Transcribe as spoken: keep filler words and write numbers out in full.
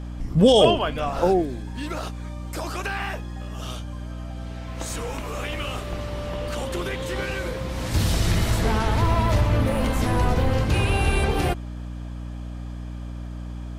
Whoa! Oh my god! Oh!